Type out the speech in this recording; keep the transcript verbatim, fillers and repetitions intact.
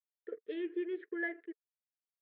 তো এই জিনিসগুলা কি